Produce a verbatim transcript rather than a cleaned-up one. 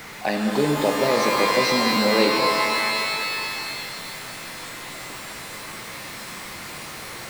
I am going to apply as a professional narrator.